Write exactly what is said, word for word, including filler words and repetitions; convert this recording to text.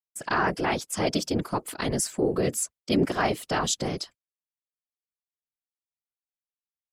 A gleichzeitig den Kopf eines Vogels, dem Greif, darstellt.